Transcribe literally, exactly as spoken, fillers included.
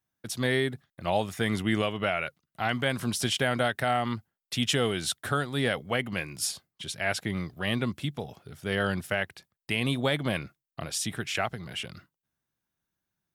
it's made and all the things we love about it. I'm Ben from Stitch Down dot com. Ticho is currently at Wegmans, just asking random people if they are in fact Danny Wegman on a secret shopping mission.